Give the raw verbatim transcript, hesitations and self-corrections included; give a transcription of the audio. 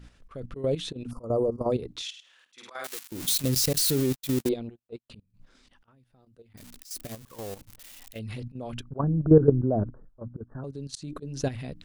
preparation for our voyage, to buy the goods necessary to the undertaking, I found they had spent all, and had not one dirham left of the thousand sequins I had